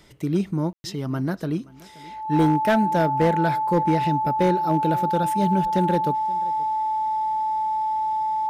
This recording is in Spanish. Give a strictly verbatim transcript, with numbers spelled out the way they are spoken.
estilismo, que se llama Natalie, le encanta ver las copias en papel, aunque las fotografías no estén retocadas.